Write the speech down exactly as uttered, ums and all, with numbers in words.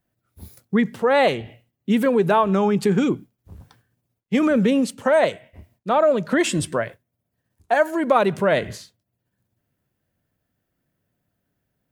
We pray even without knowing to who. Human beings pray. Not only Christians pray. Everybody prays.